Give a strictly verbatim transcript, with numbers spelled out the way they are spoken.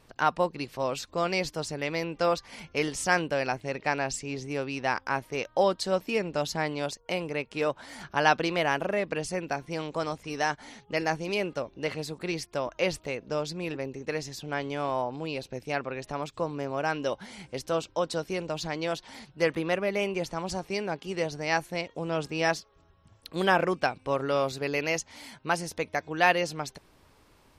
apócrifos. Con estos elementos, el santo de la cercanasis dio vida hace ochocientos años en Greccio a la primera representación conocida del nacimiento de Jesucristo. Este dos mil veintitrés es un año muy especial porque estamos conmemorando estos ochocientos años del primer Belén y estamos haciendo aquí desde hace unos días una ruta por los belenes más espectaculares, más